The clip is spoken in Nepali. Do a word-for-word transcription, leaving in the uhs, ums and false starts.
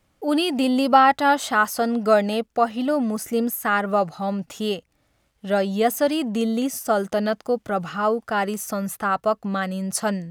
उनी दिल्लीबाट शासन गर्ने पहिलो मुस्लिम सार्वभौम थिए र यसरी दिल्ली सल्तनतको प्रभावकारी संस्थापक मानिन्छन्।